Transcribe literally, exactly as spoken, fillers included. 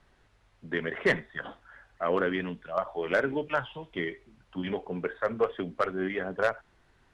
de emergencias. Ahora viene un trabajo de largo plazo que estuvimos conversando hace un par de días atrás